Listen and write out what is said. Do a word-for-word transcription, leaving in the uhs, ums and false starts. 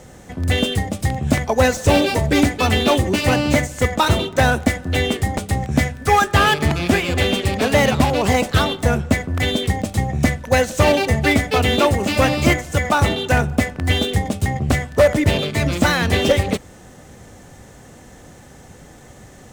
Well, so people knows, but it's about uh, going down to the crib and let it all hang out. Uh. Well, so people knows, but it's about uh, where people give them sign and take it.